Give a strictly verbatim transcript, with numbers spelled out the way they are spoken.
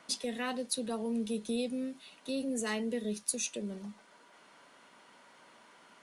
sich geradezu darum gegeben, gegen seinen Bericht zu stimmen.